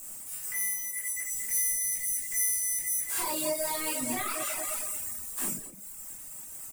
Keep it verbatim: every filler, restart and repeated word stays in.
How you like that?